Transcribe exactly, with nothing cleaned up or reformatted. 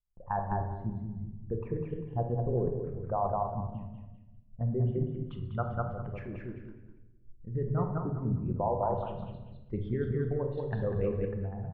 Have you seen? The church has authority from God to teach, and they teach nothing but the truth. Is it not the duty of all Christians to hear His voice and obey the command?